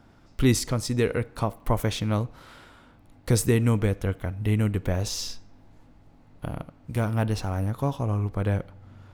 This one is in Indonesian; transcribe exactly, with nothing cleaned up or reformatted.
please consider a professional, cause they know better kan, they know the best. Uh, gak, gak ada salahnya kok kalau lu pada